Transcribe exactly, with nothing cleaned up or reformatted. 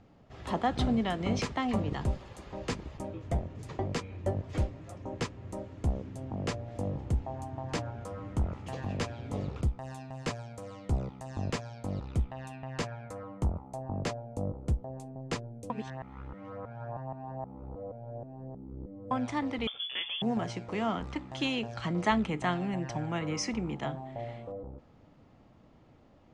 바다촌이라는 식당입니다. 찬들이 너무 맛있고요. 특히 간장게장은 정말 예술입니다.